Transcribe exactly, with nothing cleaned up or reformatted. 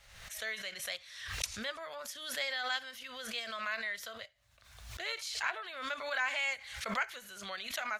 Thursday to say, remember on Tuesday the eleventh you was getting on my nerves so bad. Bitch, I don't even remember what I had for breakfast this morning. You talking about